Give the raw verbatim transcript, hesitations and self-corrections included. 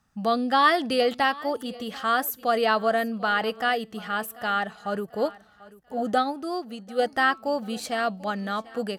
बङ्गाल डेल्टाको इतिहास पर्यावरणबारेका इतिहासकारहरूको उदाउँदो विद्वताको विषय बन्न पुगेको छ।